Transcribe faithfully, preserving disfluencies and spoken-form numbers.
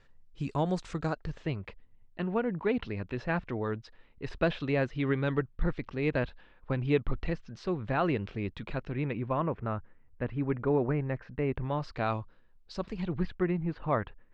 He almost forgot to think, and wondered greatly at this afterwards, especially as he remembered perfectly that when he had protested so valiantly to Katerina Ivanovna that he would go away next day to Moscow, something had whispered in his heart